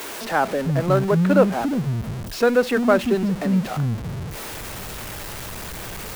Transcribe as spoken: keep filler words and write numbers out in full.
happened and learn what could have happened. Send us your questions anytime.